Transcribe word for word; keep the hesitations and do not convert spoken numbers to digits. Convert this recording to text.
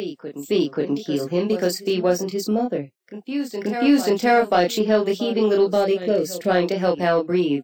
Fee couldn't, Fee couldn't heal him because Fee wasn't his mother. Confused and, Confused and terrified, she held the heaving little body close, trying to help Hal breathe.